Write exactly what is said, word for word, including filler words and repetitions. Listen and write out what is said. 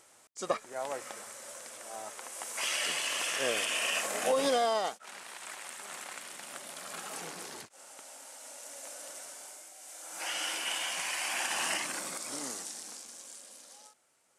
知道。野外式あええ多いね。